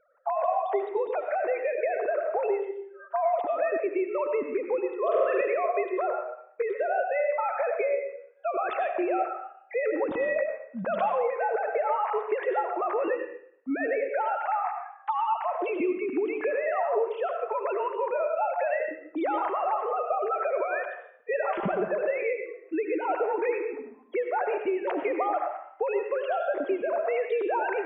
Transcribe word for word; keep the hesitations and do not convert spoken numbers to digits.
लेकिन आज हो गई। ये सारी चीजों के बाद पुलिस प्रशासन की तरफ से